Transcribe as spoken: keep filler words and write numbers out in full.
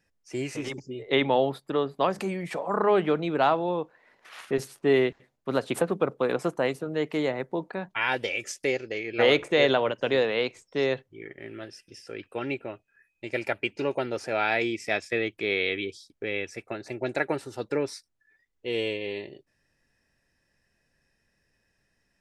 Sí, sí, sí, sí. Hay monstruos. No, es que hay un chorro, Johnny Bravo. Este, pues las chicas superpoderosas también son de aquella época. Ah, Dexter. De Dexter, el laboratorio de Dexter. Sí, esto icónico. De que el capítulo cuando se va y se hace de que vieji, eh, se, con, se encuentra con sus otros... Eh,